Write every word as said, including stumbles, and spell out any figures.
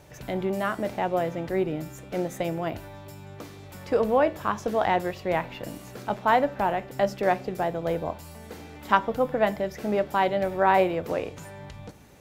and do not metabolize ingredients in the same way. To avoid possible adverse reactions, apply the product as directed by the label. Topical preventives can be applied in a variety of ways.